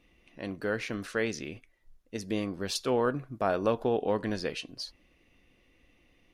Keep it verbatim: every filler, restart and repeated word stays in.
and Gershom Frazee is being restored by local organizations.